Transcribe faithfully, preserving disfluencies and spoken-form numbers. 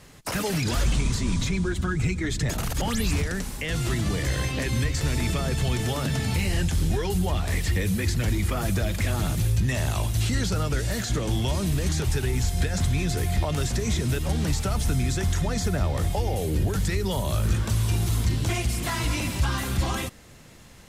W I K Z Chambersburg, Hagerstown. On the air everywhere at Mix ninety-five point one and worldwide at mix ninety-five dot com. Now, here's another extra long mix of today's best music on the station that only stops the music twice an hour, all workday long. Mix ninety-five point one.